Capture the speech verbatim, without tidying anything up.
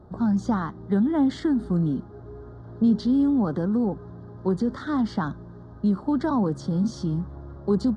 况下仍然顺服你。你指引我的路，我就踏上；你呼召我前行，我就